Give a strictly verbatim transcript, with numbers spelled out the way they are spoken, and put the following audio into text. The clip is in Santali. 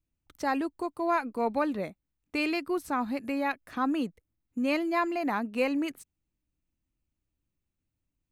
ᱪᱟᱞᱩᱠᱠᱚ ᱠᱚᱣᱟᱜ ᱜᱚᱵᱚᱞ ᱨᱮ ᱛᱮᱞᱮᱜᱩ ᱥᱟᱣᱦᱮᱫ ᱨᱮᱭᱟᱜ ᱠᱷᱟᱹᱢᱤᱫ ᱧᱮᱞᱧᱟᱢ ᱞᱮᱱᱟ ᱜᱮᱞᱢᱤᱛ